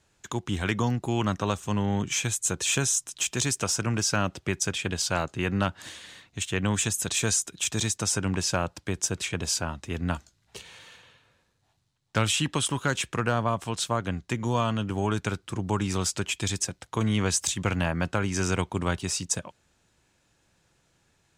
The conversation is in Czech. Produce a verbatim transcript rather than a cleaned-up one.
Koupí heligonku na telefonu šest set šest čtyři sedmdesát pět set šedesát jedna. Ještě jednou šest set šest čtyři sedmdesát pět set šedesát jedna. Další posluchač prodává Volkswagen Tiguan, dvoulitr turbodiesel sto čtyřicet koní ve stříbrné metalíze z roku dva tisíce.